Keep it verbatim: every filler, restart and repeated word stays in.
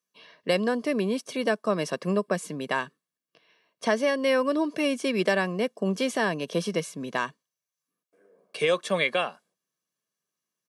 렘넌트 미니스트리 닷컴에서 등록받습니다. 자세한 내용은 홈페이지 위다락넷 공지사항에 게시됐습니다. 개혁청회가